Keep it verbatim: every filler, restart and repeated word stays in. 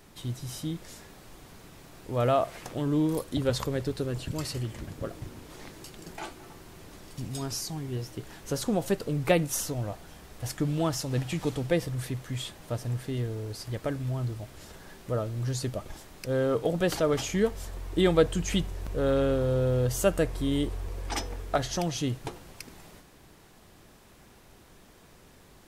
qui est ici. Voilà, on l'ouvre, il va se remettre automatiquement et ça vide plus. Voilà. Moins cent U S D. Ça se trouve en fait on gagne cent là. Parce que moins cent, d'habitude quand on paye ça nous fait plus. Enfin ça nous fait, euh, s'il n'y a pas le moins devant. Voilà, donc je sais pas. Euh, on rebaisse la voiture et on va tout de suite euh, s'attaquer à changer